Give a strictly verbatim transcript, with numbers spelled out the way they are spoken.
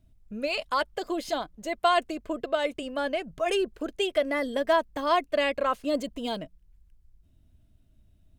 में अत्त खुश आं जे भारती फुटबाल टीमा ने बड़ी फुर्ती कन्नै लगातार त्रै ट्राफियां जित्तियां न।